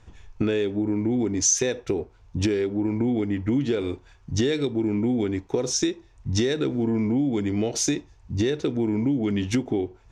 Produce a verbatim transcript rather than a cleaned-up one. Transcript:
nayi e ɓuru ndu woni setto, joyi e ɓuru ndu woni duujal, jeega ɓuru ndu woni korse, jeeɗa ɓuru ndu woni mokse, jeeta ɓuru ndu woni juko,